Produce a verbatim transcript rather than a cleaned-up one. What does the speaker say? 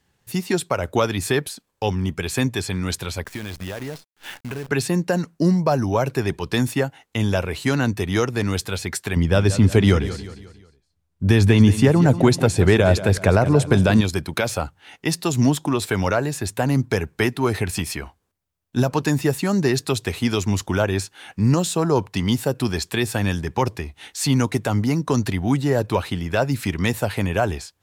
Ejercicios para cuádriceps, omnipresentes en nuestras acciones diarias, representan un baluarte de potencia en la región anterior de nuestras extremidades inferiores. Desde iniciar una cuesta severa hasta escalar los peldaños de tu casa, estos músculos femorales están en perpetuo ejercicio. La potenciación de estos tejidos musculares no solo optimiza tu destreza en el deporte, sino que también contribuye a tu agilidad y firmeza generales,